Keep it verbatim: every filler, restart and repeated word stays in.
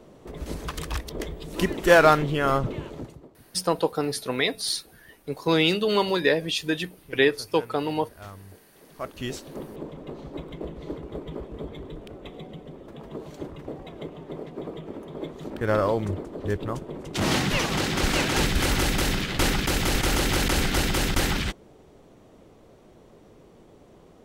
Gibt der dann hier? Estão tocando instrumentos, incluindo uma mulher vestida de preto tocando uma... Hotkeys. Okay, da oben lebt noch.